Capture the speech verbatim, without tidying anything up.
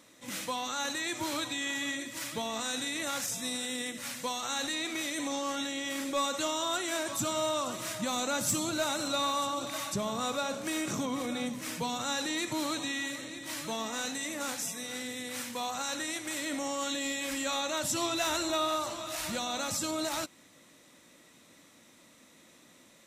با علی بودی با علی هستیم با علی میمونیم با دعای تو یا رسول الله تا ابد میخونیم با علی بودی با علی هستیم با علی میمونیم یا رسول الله یا رسول الله